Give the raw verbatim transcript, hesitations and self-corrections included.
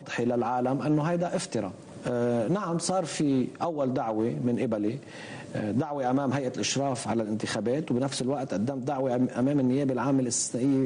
إلى العالم أنه هيدا افتراء. آه نعم صار في أول دعوة من قبلي، آه دعوة أمام هيئة الإشراف على الانتخابات، وبنفس الوقت قدمت دعوة أمام النيابة العامة الاستثنائية